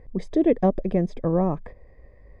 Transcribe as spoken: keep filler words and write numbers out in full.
We stood it up against a rock.